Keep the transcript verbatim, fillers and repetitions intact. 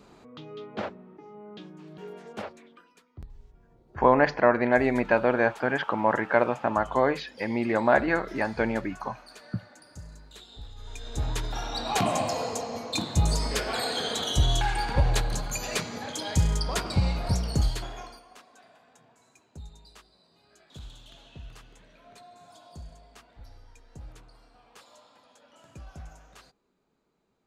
Fue un extraordinario imitador de actores como Ricardo Zamacois, Emilio Mario y Antonio Vico.